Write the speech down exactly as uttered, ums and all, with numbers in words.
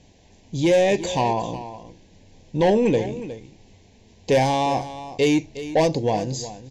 野康农林 There are eight odd ones.